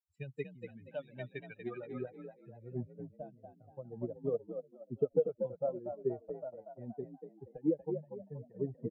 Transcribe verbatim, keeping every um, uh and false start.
Gente que lamentablemente perdió la vida en la vereda instantánea de San Juan de Miraflores. El chofer responsable de este accidente estaría con licencia vencida.